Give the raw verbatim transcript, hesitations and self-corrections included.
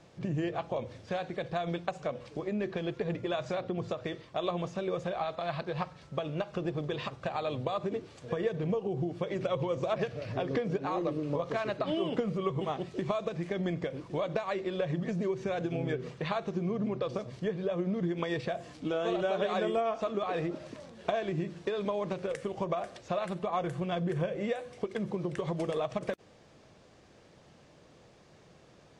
به أقوم صراطك التام الأسقم وإنك لتهدي إلى صراط مستقيم اللهم صل وسلم على طه الحق بل نقذف بالحق على الباطل فيدمغه فإذا هو زاهق الكنز الأعظم وكان تحته كنز لهما إفادتك منك وداعي الله بإذنه والسراج المنير إحاطة النور المنتصر يهدي الله لنوره من يشاء لا إله إلا الله صلوا عليه آله إلى المودة في القربى صلاة تعرفنا بها إياه قل إن كنتم تحبون الله